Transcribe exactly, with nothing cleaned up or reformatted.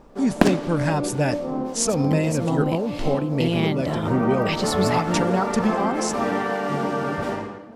You think perhaps that some man of your own party may be elected who will not turn out to be honest?